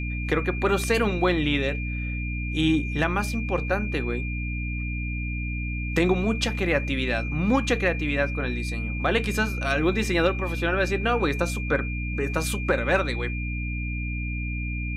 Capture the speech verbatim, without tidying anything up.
Creo que puedo ser un buen líder. Y la más importante, güey, tengo mucha creatividad, mucha creatividad con el diseño, ¿vale? Quizás algún diseñador profesional va a decir, no, güey, estás súper, estás súper verde, güey.